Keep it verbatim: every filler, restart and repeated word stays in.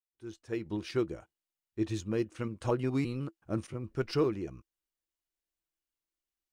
as table sugar. It is made from toluene and from petroleum.